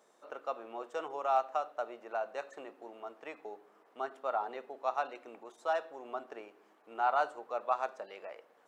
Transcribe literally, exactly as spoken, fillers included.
पत्र का विमोचन हो रहा था, तभी जिलाध्यक्ष ने पूर्व मंत्री को मंच पर आने को कहा, लेकिन गुस्साए पूर्व मंत्री नाराज होकर बाहर चले गए।